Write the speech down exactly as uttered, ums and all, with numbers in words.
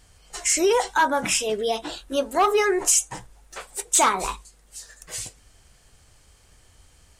Szli obok siebie, nie mówiąc wcale.